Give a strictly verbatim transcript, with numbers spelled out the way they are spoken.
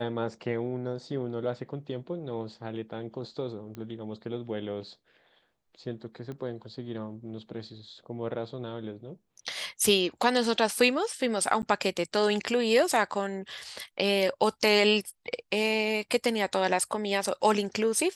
Además que uno, si uno lo hace con tiempo, no sale tan costoso. Entonces, digamos que los vuelos siento que se pueden conseguir a unos precios como razonables, ¿no? Sí, cuando nosotras fuimos, fuimos a un paquete todo incluido, o sea, con eh, hotel eh, que tenía todas las comidas, all inclusive,